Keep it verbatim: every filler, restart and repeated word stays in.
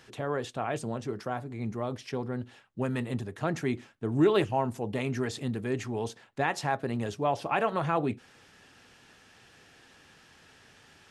terrorist ties, the ones who are trafficking drugs, children, women into the country, the really harmful, dangerous individuals, that's happening as well. So I don't know how we